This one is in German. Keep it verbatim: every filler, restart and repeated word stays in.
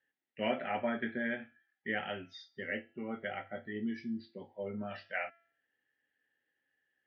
Dort arbeitete er als Direktor der akademischen Stockholmer Stern.